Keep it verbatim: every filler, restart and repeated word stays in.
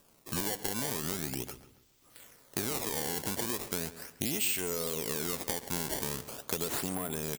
Два полного не ведет. И вот интересная вещь, я столкнулся, когда снимали